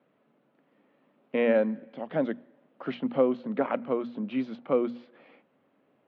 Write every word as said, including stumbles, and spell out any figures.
And it's all kinds of Christian posts and God posts and Jesus posts.